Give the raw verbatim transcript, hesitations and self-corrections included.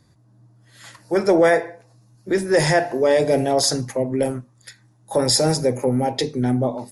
With the work, with the head Weiger-Nelson problem concerns the chromatic number of